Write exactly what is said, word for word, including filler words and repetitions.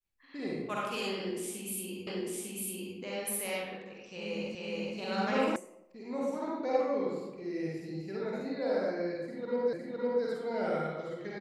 Sí, Porque el sí, sí, el sí, sí, debe ser que, y, y, que, que en y los no, fu- países... sí, no fueron perros que se hicieron así, mira, eh, simplemente es una adaptación